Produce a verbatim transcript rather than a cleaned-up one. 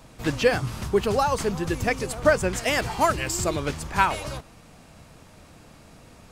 the gem, which allows him to detect its presence and harness some of its power.